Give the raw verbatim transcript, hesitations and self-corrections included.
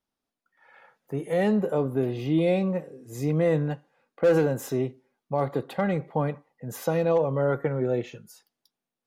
The end of the Jiang Zemin presidency marked a turning point in Sino-American relations.